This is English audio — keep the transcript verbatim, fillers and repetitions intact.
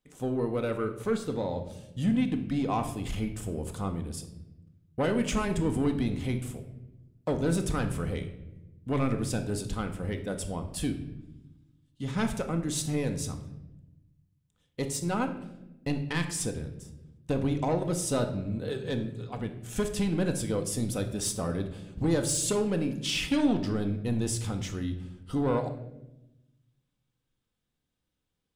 or whatever. First of all, you need to be awfully hateful of communism. Why are we trying to avoid being hateful? Oh, there's a time for hate. one hundred percent there's a time for hate. That's one. Two, you have to understand something. It's not an accident that we all of a sudden, and I mean, fifteen minutes ago it seems like this started, we have so many children in this country who are